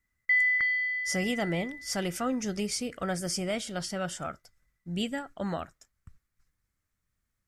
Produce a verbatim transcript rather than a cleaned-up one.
Seguidament se li fa un judici on es decideix la seva sort: vida o mort.